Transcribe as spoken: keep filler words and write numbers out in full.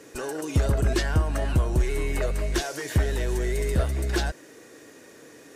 Low, yeah, but now I'm on my way up. I've been feeling way up.